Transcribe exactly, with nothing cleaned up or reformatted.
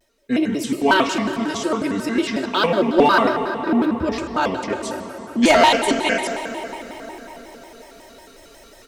And it's watching from this organization. I don't know why they wouldn't push politics. Yeah, that's it.